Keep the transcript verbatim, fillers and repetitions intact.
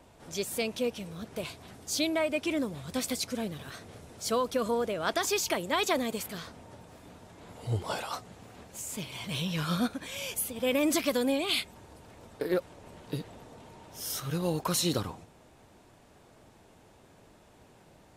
実戦経験もあって信頼できるのも私たちくらいなら消去法で私しかいないじゃないですか。お前らセレレンよ、セレレンじゃけどね。いや、え、それはおかしいだろ。